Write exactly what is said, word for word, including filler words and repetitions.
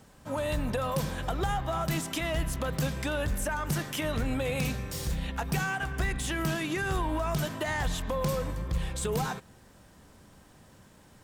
Window, I love all these kids, but the good times are killing me. I got a picture of you on the dashboard, so I